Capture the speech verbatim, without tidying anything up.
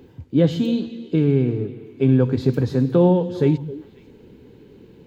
Y allí, eh, en lo que se presentó, se hizo